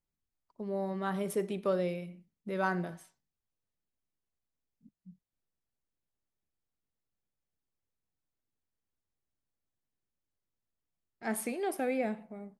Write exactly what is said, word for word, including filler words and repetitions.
como más ese tipo de, de bandas. Así no sabía. Wow.